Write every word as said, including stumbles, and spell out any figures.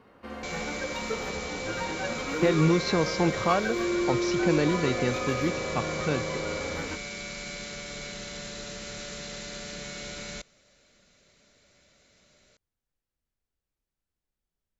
Quelle notion centrale en psychanalyse a été introduite par Freud?